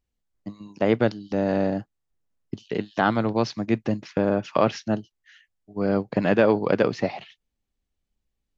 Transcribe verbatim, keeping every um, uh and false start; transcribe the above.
من اللعيبة ال- اللي عملوا بصمة جدا في في أرسنال، و- وكان أداؤه أداؤه ساحر.